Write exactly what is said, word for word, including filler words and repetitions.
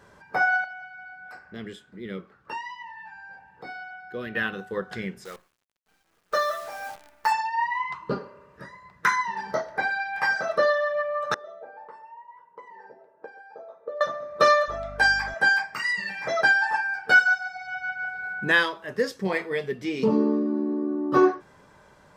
And I'm just, you know, going down to the fourteenth, so. Now, at this point, we're in the D.